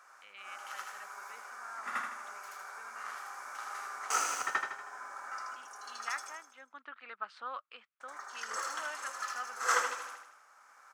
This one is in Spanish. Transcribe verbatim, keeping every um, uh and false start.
eh, la historia fue pésima, muchas equivocaciones. Y, y Lacan, yo encuentro que le pasó esto que le pudo haber pasado